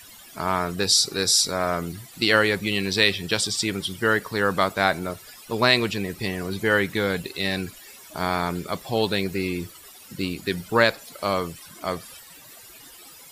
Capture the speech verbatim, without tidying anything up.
uh, this this um, the area of unionization. Justice Stevens was very clear about that, and the, the language in the opinion was very good in um, upholding the the the breadth of of